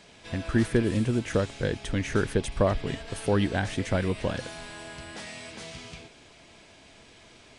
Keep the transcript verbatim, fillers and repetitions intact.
and pre-fit it into the truck bed to ensure it fits properly before you actually try to apply it.